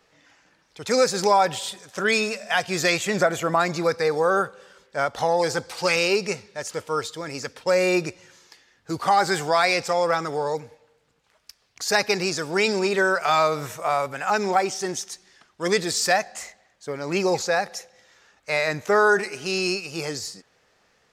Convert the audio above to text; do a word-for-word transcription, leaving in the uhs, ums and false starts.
Tertullus has lodged three accusations. I'll just remind you what they were. Uh, Paul is a plague. That's the first one. He's a plague who causes riots all around the world. Second, he's a ringleader of, of an unlicensed religious sect, so an illegal sect. And third, he, he has